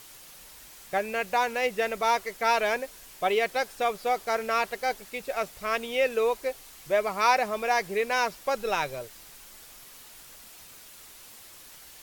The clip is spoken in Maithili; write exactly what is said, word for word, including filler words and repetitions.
कन्नड्डा नहि जनबाक कारण पर्यटक सबसँ कर्नाटकक किछु स्थानीय लोक व्यवहार हमरा घृणास्पद लागल।